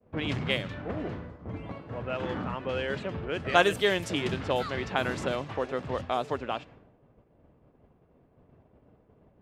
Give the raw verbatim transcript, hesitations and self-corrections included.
Pretty even game. Ooh. Love that little combo there. Some good damage. That is guaranteed until maybe ten or so. Fourth or four, uh, fourth or dash.